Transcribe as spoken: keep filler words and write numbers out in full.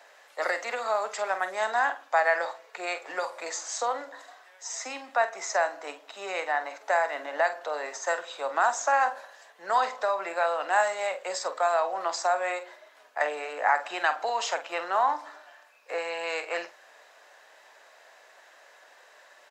El retiro es a ocho de la mañana para los que, los que son simpatizantes y quieran estar en el acto de Sergio Massa. No está obligado nadie, eso cada uno sabe eh, a quién apoya, a quién no. Eh, el